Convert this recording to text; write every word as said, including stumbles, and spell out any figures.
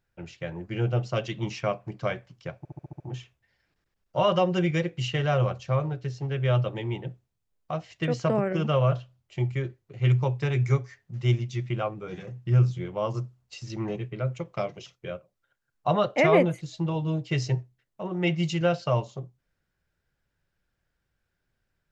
vermiş kendini. Bir dönem sadece inşaat, müteahhitlik yapmış. O adamda bir garip bir şeyler var. Çağın ötesinde bir adam eminim. Hafif de bir Çok sapıklığı doğru. da var. Çünkü helikoptere gök delici falan böyle yazıyor. Bazı çizimleri falan çok karmaşık bir adam. Ama çağın Evet. ötesinde olduğunu kesin. Ama medyacılar sağ olsun